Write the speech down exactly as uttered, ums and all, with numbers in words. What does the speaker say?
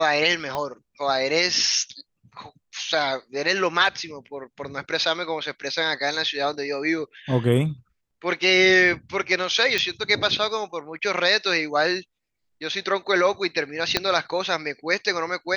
eres el mejor, o eres, o sea, eres lo máximo por, por no expresarme como se expresan acá en la ciudad donde yo vivo. Ok. Porque, porque no sé, yo siento que he pasado como por muchos retos, e igual yo soy tronco de loco y termino haciendo las cosas, me cueste o no me cueste.